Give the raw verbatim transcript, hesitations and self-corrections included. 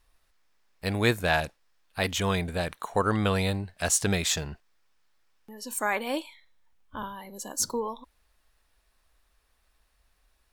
And with that, I joined that quarter million estimation. It was a Friday. I was at school.